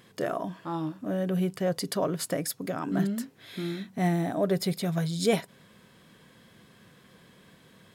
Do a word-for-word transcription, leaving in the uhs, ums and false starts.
Ja. ja. Då hittade jag till tolvstegsprogrammet. Mm. Mm. Eh, och det tyckte jag var jätte